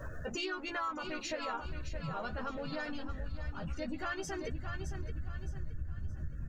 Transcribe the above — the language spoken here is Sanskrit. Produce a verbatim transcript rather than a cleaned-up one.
प्रतियोगिनाम् अपेक्षया भवतः मूल्यानि अत्यधिकानि सन्ति।